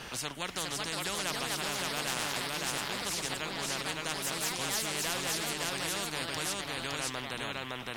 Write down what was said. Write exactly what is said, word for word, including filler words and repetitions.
Cuarto, donde logra pasar a la bala, al central con una renta considerable al periodo que después logran mantener.